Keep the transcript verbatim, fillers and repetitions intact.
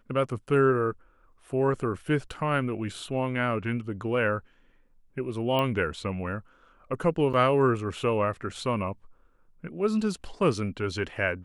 About the third or fourth or fifth time that we swung out into the glare, it was along there somewhere, a couple of hours or so after sunup. It wasn't as pleasant as it had